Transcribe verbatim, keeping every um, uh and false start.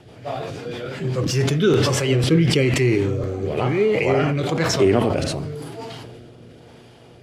Donc ils étaient deux, c'est ça, il y a celui qui a été euh, voilà, tué et voilà. une autre personne. Et une autre personne.